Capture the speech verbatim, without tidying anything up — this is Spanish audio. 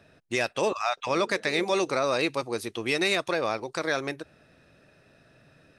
Y a todo, a todo lo que estén involucrado ahí, pues, porque si tú vienes y apruebas algo que realmente